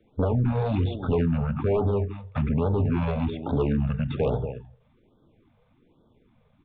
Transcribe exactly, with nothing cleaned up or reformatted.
One girl is playing the recorder and another girl is playing the guitar.